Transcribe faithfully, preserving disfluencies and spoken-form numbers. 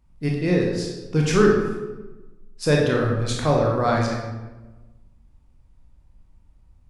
"It is the truth," said Durham, his color rising.